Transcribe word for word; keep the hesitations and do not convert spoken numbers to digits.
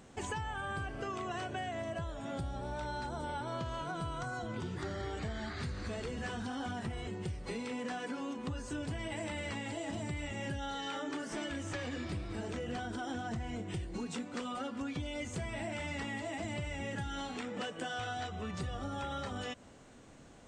तू है मेरा दीवाना कर रहा है तेरा रूप सुनहरा, मुसलसल कर रहा है मुझको अब ये सहरा, बता बुझा